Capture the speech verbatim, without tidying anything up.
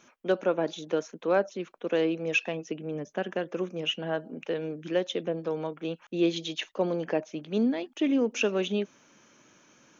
doprowadzić do sytuacji, w której mieszkańcy gminy Stargard również na tym bilecie będą mogli jeździć w komunikacji gminnej, czyli u przewoźników